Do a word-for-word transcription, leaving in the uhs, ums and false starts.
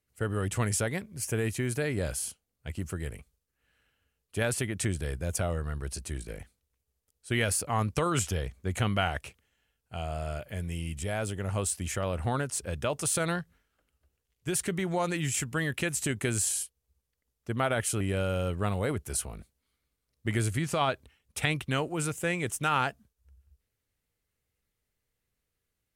February twenty-second. Is today Tuesday? Yes. I keep forgetting. Jazz Ticket Tuesday. That's how I remember it's a Tuesday. So, yes, on Thursday, they come back, uh, and the Jazz are going to host the Charlotte Hornets at Delta Center. This could be one that you should bring your kids to because they might actually uh, run away with this one. Because if you thought Tank Note was a thing, it's not.